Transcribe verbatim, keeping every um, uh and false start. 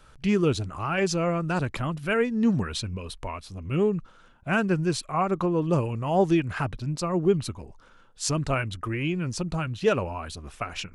Dealers in eyes are on that account very numerous in most parts of the moon, and in this article alone all the inhabitants are whimsical. Sometimes green and sometimes yellow eyes are the fashion.